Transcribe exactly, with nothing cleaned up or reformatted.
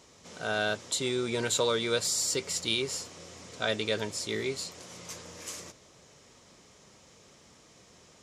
uh, two Unisolar U S sixties tied together in series.